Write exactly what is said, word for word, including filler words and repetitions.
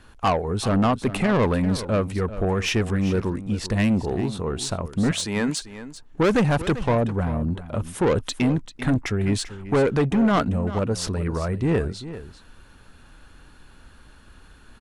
Ours are not the carolings of your poor shivering little East Angles or South Mercians, where they have to plod round afoot in countries where they do not know what a sleigh ride is.